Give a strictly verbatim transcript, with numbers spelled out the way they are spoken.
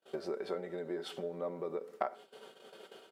is that it's only going to be a small number that